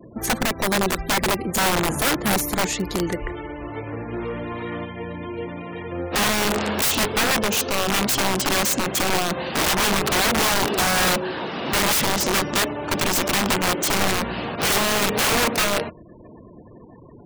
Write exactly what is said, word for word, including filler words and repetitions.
сахра коомдук бирлик идеябызды таныштырушу келдик. Все правда, что нам всем интересна тема экологии, большой который затрагивает тему